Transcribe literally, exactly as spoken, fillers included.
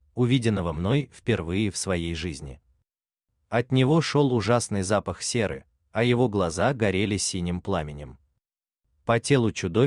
увиденного мной впервые в своей жизни. От него шел ужасный запах серы, а его глаза горели синим пламенем. По телу чудовища